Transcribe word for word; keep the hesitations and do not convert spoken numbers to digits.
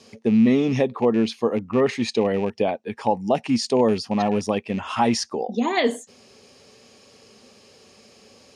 the main headquarters for a grocery store I worked at. It called Lucky Stores when I was like in high school. Yes.